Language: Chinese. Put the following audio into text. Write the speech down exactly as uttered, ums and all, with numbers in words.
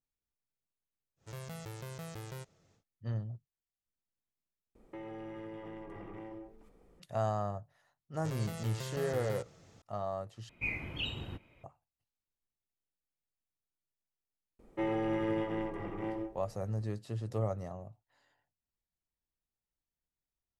嗯。啊，那你你是呃，就是哇塞，那就这是多少年了？